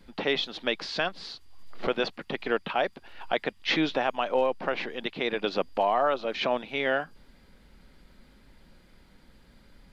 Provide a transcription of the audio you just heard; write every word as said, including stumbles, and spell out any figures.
implementations make sense for this particular type. I could choose to have my oil pressure indicated as a bar, as I've shown here.